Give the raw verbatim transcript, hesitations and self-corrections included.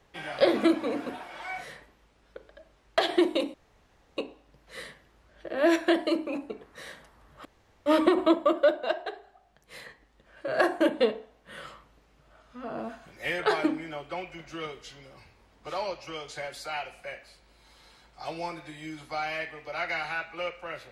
Everybody, you know, don't do drugs, you know. But all drugs have side effects. I wanted to use Viagra, but I got high blood pressure.